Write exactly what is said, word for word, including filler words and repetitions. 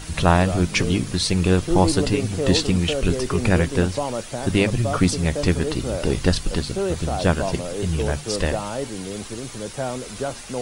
Client will tribute the singer positing distinguished political characters to the ever-increasing activity, though despotism, of the majority in the United States.